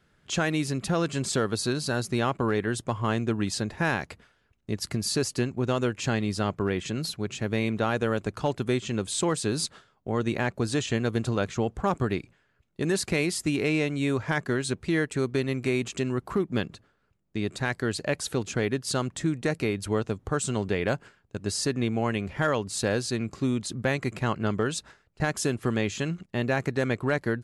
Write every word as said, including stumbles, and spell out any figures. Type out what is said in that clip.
Chinese intelligence services as the operators behind the recent hack. It's consistent with other Chinese operations, which have aimed either at the cultivation of sources or the acquisition of intellectual property. In this case, the A N U hackers appear to have been engaged in recruitment. The attackers exfiltrated some two decades' worth of personal data that the Sydney Morning Herald says includes bank account numbers, tax information, and academic records